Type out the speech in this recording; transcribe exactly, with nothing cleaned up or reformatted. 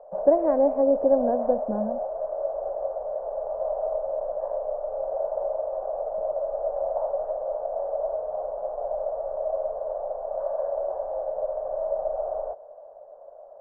اقترحي عليا حاجة كده مناسبة اسمعها.